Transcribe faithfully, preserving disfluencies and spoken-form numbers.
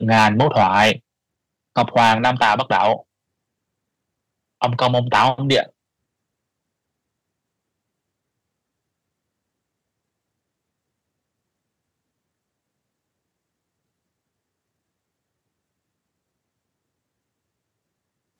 Ngàn mẫu thoại. Ngọc Hoàng Nam Tà Bắc Đảo. Ông Công ông Táo ông Điện.